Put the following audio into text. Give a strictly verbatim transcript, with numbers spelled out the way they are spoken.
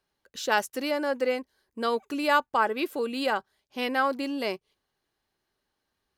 शास्त्रीय नदरेन नौक्लिया पार्विफोलिया हें नांव दिल्लें.